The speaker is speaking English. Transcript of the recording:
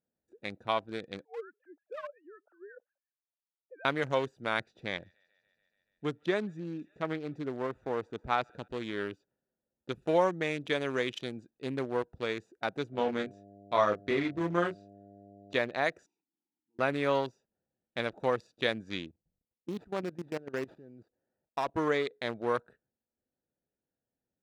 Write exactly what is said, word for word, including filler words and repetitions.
and confident in order to excel in your career. I'm your host, Max Chan. With Gen Z coming into the workforce the past couple of years, the four main generations in the workplace at this moment are baby boomers, Gen X, millennials, and of course, Gen Z. Each one of these generations operate and work